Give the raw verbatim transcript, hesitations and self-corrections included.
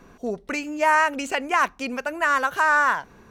หูปริงย่างดิฉันอยากกินมาตั้งนานแล้วค่ะ